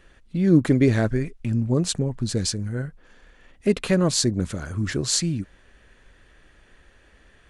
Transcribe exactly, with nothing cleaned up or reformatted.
You can be happy in once more possessing her. It cannot signify who shall see you.